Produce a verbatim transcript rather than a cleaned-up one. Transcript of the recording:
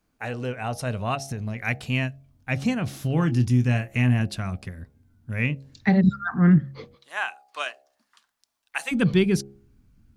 I live outside of Austin. Like I can't, I can't afford to do that and have childcare, right? I didn't know that one. Yeah, but I think the biggest